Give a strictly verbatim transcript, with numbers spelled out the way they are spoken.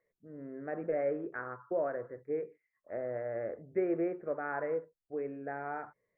mh, Maribei ha a cuore perché eh, deve trovare quella